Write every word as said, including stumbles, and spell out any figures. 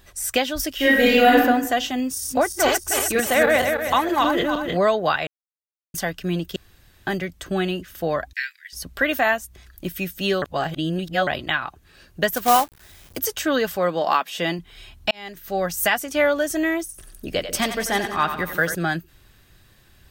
Schedule secure video and phone sessions or text your therapist online worldwide. Start communicating under twenty-four hours. So pretty fast if you feel well hitting you right now. Best of all, it's a truly affordable option. And for Sassy Tarot listeners, you get ten percent off your first month.